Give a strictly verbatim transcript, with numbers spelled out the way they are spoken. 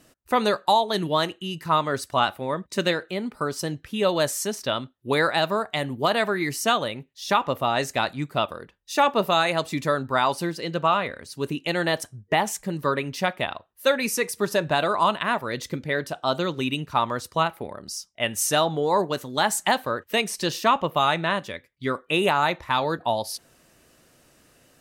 From their all-in-one e-commerce platform to their in-person P O S system, wherever and whatever you're selling, Shopify's got you covered. Shopify helps you turn browsers into buyers with the internet's best converting checkout, thirty-six percent better on average compared to other leading commerce platforms. And sell more with less effort thanks to Shopify Magic, your A I-powered all